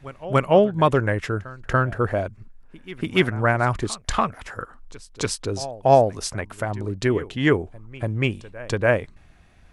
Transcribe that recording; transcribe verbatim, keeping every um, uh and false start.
when Old Mother Nature turned her head, he even ran out his tongue at her, just as all the snake family do at you and me today.